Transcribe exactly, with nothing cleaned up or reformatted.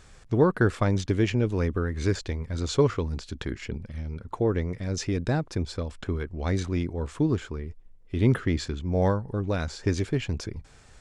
The worker finds division of labor existing as a social institution, and according as he adapts himself to it wisely or foolishly, it increases more or less his efficiency.